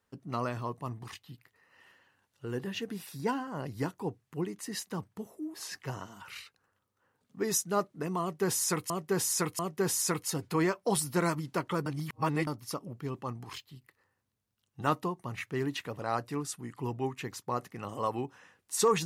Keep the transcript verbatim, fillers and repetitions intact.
naléhal pan Bořtík. Ledaže bych já jako policista pochůzkář. Vy snad nemáte srdce, máte srdce, máte srdce, to je o zdraví takhle nedělat, zaúpil pan Bořtík. Na to pan Špejlička vrátil svůj klobouček zpátky na hlavu, což